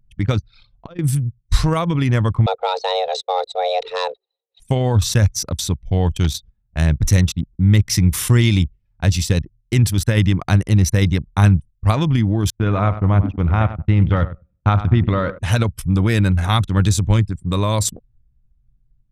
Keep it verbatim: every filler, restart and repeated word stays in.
because I've probably never come across any other sports where you'd have four sets of supporters and um, potentially mixing freely, as you said, into a stadium and in a stadium, and probably worse still after a match when half the teams are, half the people are head up from the win and half of them are disappointed from the loss.